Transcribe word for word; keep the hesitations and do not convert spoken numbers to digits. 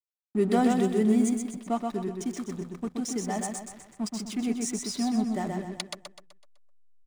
Le doge de Denise, qui porte le titre de protosébaste, constitue l'exception notable.